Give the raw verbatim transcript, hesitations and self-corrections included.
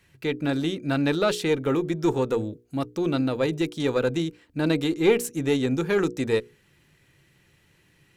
ಮಾರ್ಕೆಟ್ನಲ್ಲಿ ನನ್ನೆಲ್ಲಾ ಷೇರ್ಗಳು ಬಿದ್ದು ಹೋದವು ಮತ್ತು ನನ್ನ ವೈದ್ಯಕೀಯ ವರದಿ ನನಗೆ ಏಡ್ಸ್ ಇದೆ ಎಂದು ಹೇಳುತ್ತಿದೆ.